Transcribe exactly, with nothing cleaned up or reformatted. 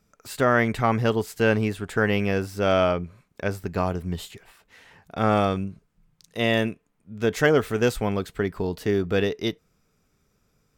starring Tom Hiddleston. He's returning as uh, as the God of Mischief. Um, and the trailer for this one looks pretty cool too, but it, it